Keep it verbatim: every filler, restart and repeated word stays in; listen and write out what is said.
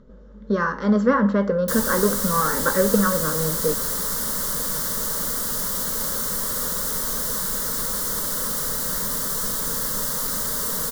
Yeah, and it's very unfair to me because I look small, right, but everything else around me is big.